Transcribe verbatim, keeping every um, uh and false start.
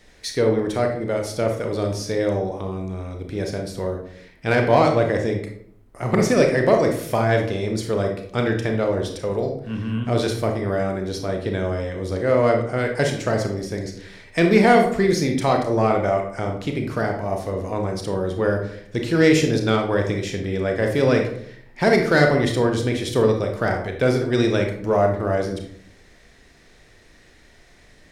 Weeks ago, we were talking about stuff that was on sale on uh, the P S N store, and I bought like I think I want to say like I bought like five games for like under ten dollars total. Mm-hmm. I was just fucking around and just like you know I was like oh I I should try some of these things. And we have previously talked a lot about um, keeping crap off of online stores where the curation is not where I think it should be. Like, I feel like having crap on your store just makes your store look like crap. It doesn't really, like, broaden horizons.